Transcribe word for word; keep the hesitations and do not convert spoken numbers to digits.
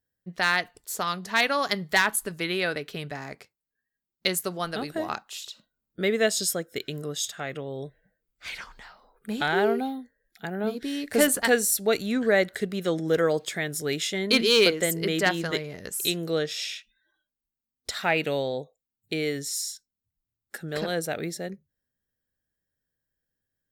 that song title, and that's the video that came back, is the one that okay. we watched. Maybe that's just like the English title. I don't know. Maybe. I don't know. I don't know. Maybe. Because because what you read could be the literal translation. It is. But then maybe it definitely the is. English title is Camilla. Ca- is that what you said?